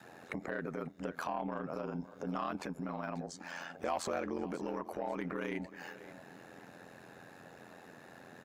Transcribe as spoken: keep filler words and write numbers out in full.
compared to the, the calmer, uh, the, the non-temperamental animals. They also had a little bit lower quality grade